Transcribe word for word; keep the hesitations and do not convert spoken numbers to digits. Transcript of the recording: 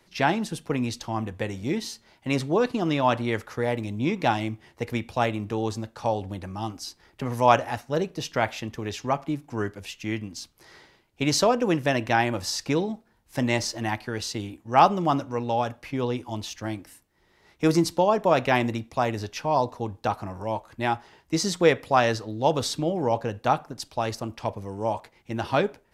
James was putting his time to better use, and he is working on the idea of creating a new game that can be played indoors in the cold winter months to provide athletic distraction to a disruptive group of students. He decided to invent a game of skill, finesse and accuracy rather than one that relied purely on strength. He was inspired by a game that he played as a child called Duck on a Rock. Now, this is where players lob a small rock at a duck that's placed on top of a rock in the hope